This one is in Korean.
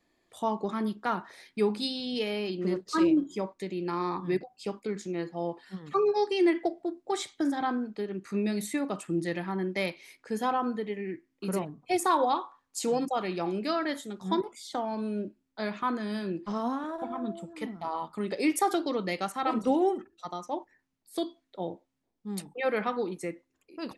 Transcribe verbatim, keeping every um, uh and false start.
하고 하니까 여기에 있는 그렇지. 한인 기업들이나 음. 외국 기업들 중에서 음. 한국인을 꼭 뽑고 싶은 사람들은 분명히 수요가 존재를 하는데 그 사람들을 이제 그럼. 회사와 지원자를 연결해주는 음. 커넥션을 하는 아~ 걸 하면 좋겠다. 그러니까 일차적으로 내가 사람 너무 받아서 쏟, 어, 음. 정렬을 하고 이제